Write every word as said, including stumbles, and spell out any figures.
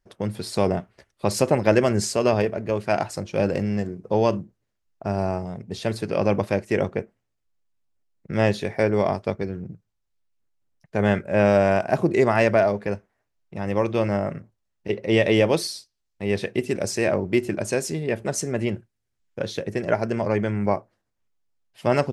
تكون في الصالة، خاصة غالبا الصالة هيبقى الجو فيها أحسن شوية، لأن الأوض آه الشمس بتبقى ضاربة فيها كتير أو كده. ماشي، حلو أعتقد. تمام. آه آخد إيه معايا بقى أو كده؟ يعني برضو أنا، هي هي هي بص، هي شقتي الأساسية أو بيتي الأساسي هي في نفس المدينة، فالشقتين إلى حد ما قريبين من بعض. فأنا